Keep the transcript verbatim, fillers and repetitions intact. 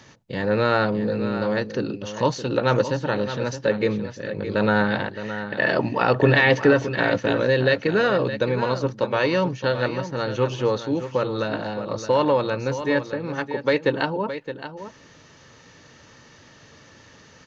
يعني انا من نوعيه الاشخاص اللي انا بسافر علشان استجم، فاهم؟ اللي انا آه، اكون قاعد كده في في امان الله كده قدامي مناظر طبيعيه ومشغل مثلا جورج وسوف ولا اصاله ولا الناس ديت، فاهم؟ معاك كوبايه القهوه.